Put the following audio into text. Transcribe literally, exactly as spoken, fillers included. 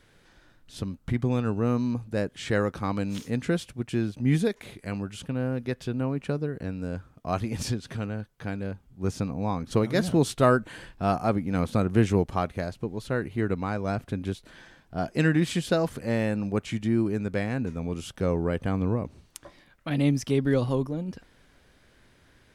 some people in a room that share a common interest, which is music, and we're just going to get to know each other, and the audience is going to kind of listen along. So I oh, guess yeah. we'll start, uh, you know, it's not a visual podcast, but we'll start here to my left and just uh, introduce yourself and what you do in the band, and then we'll just go right down the road. My name's Gabriel Hoagland.